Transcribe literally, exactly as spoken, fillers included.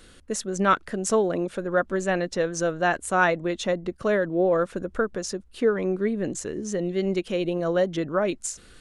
This was not consoling for the representatives of that side which had declared war for the purpose of curing grievances and vindicating alleged rights.